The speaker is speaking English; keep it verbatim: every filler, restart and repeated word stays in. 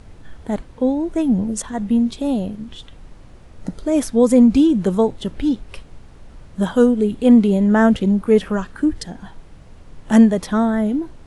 that all things had been changed. The place was indeed the Vulture Peak, the holy Indian mountain Gridhrakûta, and the time